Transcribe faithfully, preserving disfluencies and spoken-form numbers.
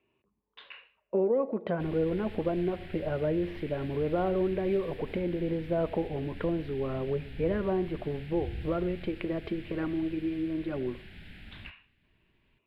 Olwokutaano lwe lunaku bannaffe Abayisiraamu lwe baalondayo okutendererezaako omutonzi waabwe era bangi ku bo balweteekerateekera mu ngeri ey'enjawulo.